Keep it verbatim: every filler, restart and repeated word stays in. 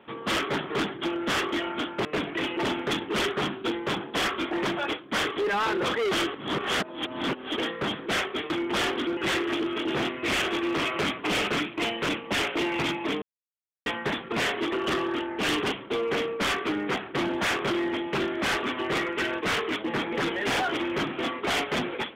Tirando, sí.